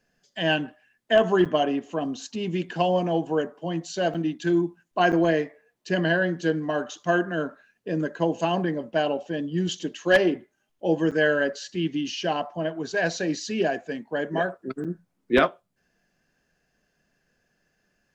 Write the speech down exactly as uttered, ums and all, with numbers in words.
And everybody from Stevie Cohen over at Point seventy-two, by the way, Tim Harrington, Mark's partner in the co-founding of Battlefin, used to trade over there at Stevie's shop when it was S A C, I think, right, Mark? Mm-hmm. Yep.